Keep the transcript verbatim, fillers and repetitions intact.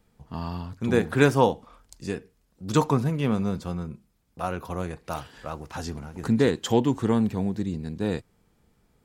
아, 근데 또. 그래서 이제 무조건 생기면은 저는 말을 걸어야겠다라고 다짐을 하게 됐죠. 근데 저도 그런 경우들이 있는데